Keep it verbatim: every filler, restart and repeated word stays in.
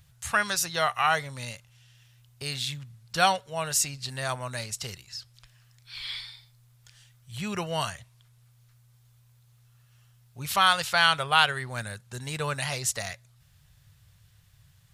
premise of your argument is you don't want to see Janelle Monáe's titties. You the one. We finally found a lottery winner, the needle in the haystack.